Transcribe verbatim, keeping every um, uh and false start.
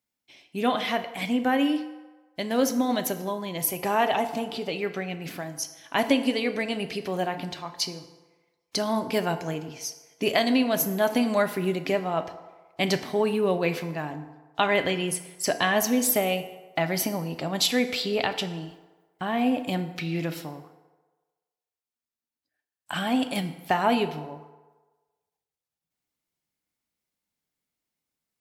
You don't have anybody in those moments of loneliness. Say, God, I thank you that you're bringing me friends. I thank you that you're bringing me people that I can talk to. Don't give up, ladies. The enemy wants nothing more for you to give up and to pull you away from God. All right, ladies. So as we say every single week, I want you to repeat after me. I am beautiful. I am valuable.